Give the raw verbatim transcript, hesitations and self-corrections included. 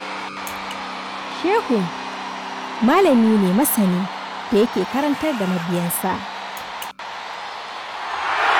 Shehu malami ne masani da yake karantar da mabiyansa.